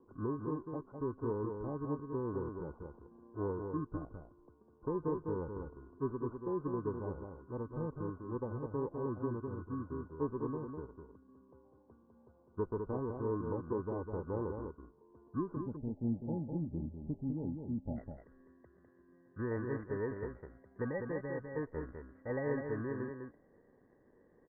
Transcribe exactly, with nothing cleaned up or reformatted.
Laser Expiratory Positive Flow Wave Tester, or C PAT. Phototherapy is a disposable device that attaches with a hypoallergenic adhesive over the muscle. The proprietary Metrovac technology uses the person's own breathing to create C PAT. During installation, the Metrovac opens, allowing for nearly